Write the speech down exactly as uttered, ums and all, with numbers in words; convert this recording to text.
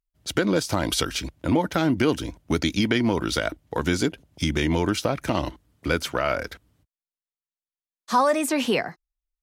Spend less time searching and more time building with the eBay Motors app or visit ebay motors dot com. Let's ride. Holidays are here.